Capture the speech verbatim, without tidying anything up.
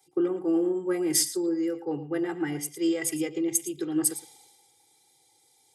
currículum con un buen estudio, con buenas maestrías y ya tienes título, no sé.